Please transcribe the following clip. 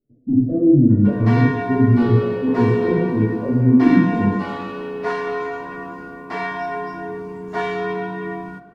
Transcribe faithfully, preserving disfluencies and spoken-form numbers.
determined by which the of the region.